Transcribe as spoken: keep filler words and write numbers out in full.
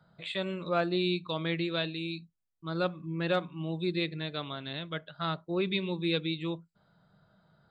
action वाली, comedy वाली, मतलब मेरा मूवी देखने का मन है, बट हाँ कोई भी मूवी अभी जो